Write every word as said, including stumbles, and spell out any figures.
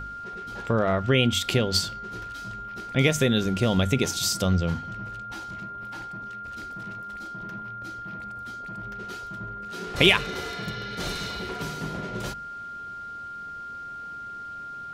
For uh, ranged kills. I guess that doesn't kill him. I think it just stuns him. Hey, yeah.